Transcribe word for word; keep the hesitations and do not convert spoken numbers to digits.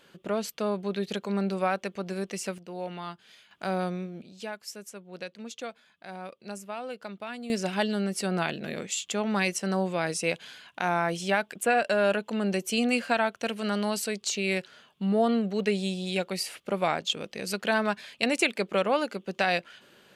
Просто будуть рекомендувати подивитися вдома, ем, як все це буде. Тому що е, назвали кампанію загальнонаціональною. Що мається на увазі? Е, як це е, рекомендаційний характер вона носить, чи МОН буде її якось впроваджувати? Зокрема, я не тільки про ролики питаю,